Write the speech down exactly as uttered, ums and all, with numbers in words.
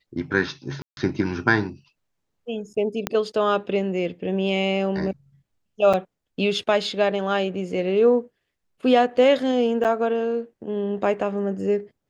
E para sentirmos bem. Sim, sentir que eles estão a aprender, para mim é o É. melhor. E os pais chegarem lá e dizer, eu fui à Terra, ainda agora um pai estava-me a dizer